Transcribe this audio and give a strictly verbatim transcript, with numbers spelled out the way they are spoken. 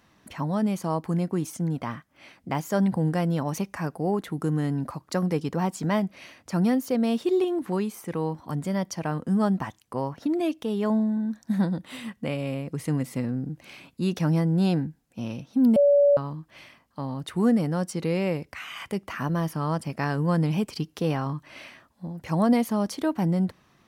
병원에서 보내고 있습니다. 낯선 공간이 어색하고 조금은 걱정되기도 하지만 정연쌤의 힐링 보이스로 언제나처럼 응원받고 힘낼게요. 네, 웃음 웃음. 이경현님, 예, 힘내요. 어, 좋은 에너지를 가득 담아서 제가 응원을 해드릴게요. 어, 병원에서 치료받는